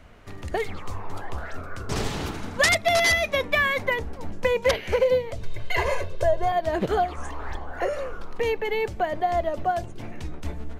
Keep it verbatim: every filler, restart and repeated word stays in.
Banana bus. Beepity banana bus.